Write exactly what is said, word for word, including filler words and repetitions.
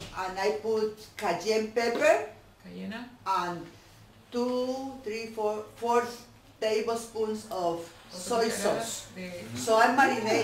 and I put cayenne pepper. Cayenne. And two, three, four, four tablespoons of soy sauce. So I marinate.